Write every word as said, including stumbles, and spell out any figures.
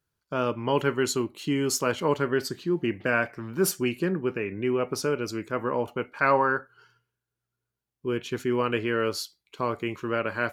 Uh, Multiversal Q slash Ultiversal Q will be back this weekend with a new episode as we cover Ultimate Power, which if you want to hear us talking for about a half